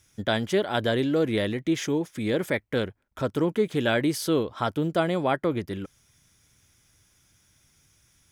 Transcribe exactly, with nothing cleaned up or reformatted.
टांचेर आदारिल्लो reality show fear factor, खतरों K खिलाडी स हातूंत ताणें वांटो घेतिल्लो.